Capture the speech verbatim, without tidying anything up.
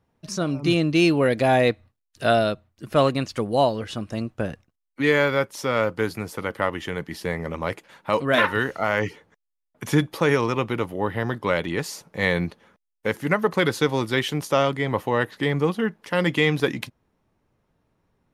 some D and D where a guy uh, fell against a wall or something, but yeah, that's uh, business that I probably shouldn't be saying on a mic. However, right. I did play a little bit of Warhammer Gladius, and if you've never played a Civilization style game, a four X game, those are kind of games that you can